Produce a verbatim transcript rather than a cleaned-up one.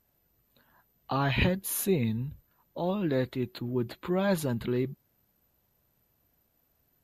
I had seen all that it would presently